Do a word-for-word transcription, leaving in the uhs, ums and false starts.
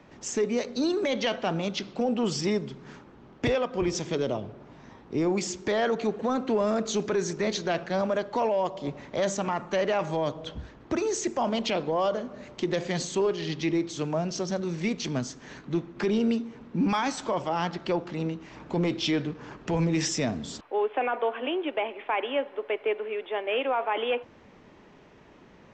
seria imediatamente conduzido pela Polícia Federal. Eu espero que o quanto antes o presidente da Câmara coloque essa matéria a voto, principalmente agora que defensores de direitos humanos estão sendo vítimas do crime mais covarde, que é o crime cometido por milicianos. O senador Lindbergh Farias, do P T do Rio de Janeiro, avalia